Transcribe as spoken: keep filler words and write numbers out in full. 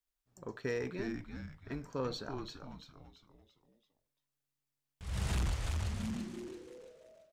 Okay again, and close out.